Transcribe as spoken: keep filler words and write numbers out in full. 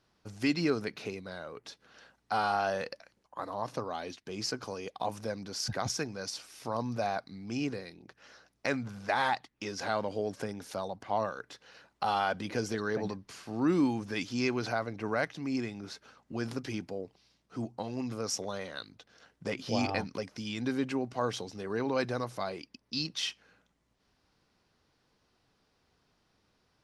video that came out, uh, unauthorized, basically, of them discussing this from that meeting. And that is how the whole thing fell apart. Uh, because they were able to prove that he was having direct meetings with the people who owned this land, that he wow. and like the individual parcels, and they were able to identify each